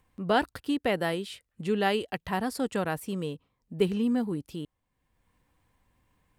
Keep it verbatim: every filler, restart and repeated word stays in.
برق کی پیدائش جولائی اٹھارہ سو چوراسی میں دہلی میں ہوئی تھی ۔